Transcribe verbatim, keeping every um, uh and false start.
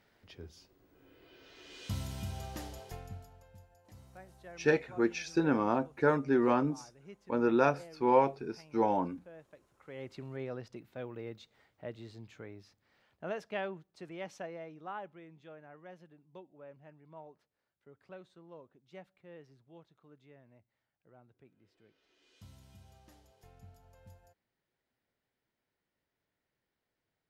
Tschüss. Check which cinema currently runs when the last sword is drawn. Perfect for creating realistic foliage, hedges and trees. Now let's go to the S A A library and join our resident bookworm Henry Malt for a closer look at Jeff Kersey's watercolour journey around the Peak District.